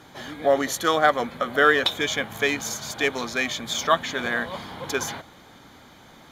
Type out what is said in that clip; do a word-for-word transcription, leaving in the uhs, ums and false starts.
while we still have a, a very efficient face stabilization structure there to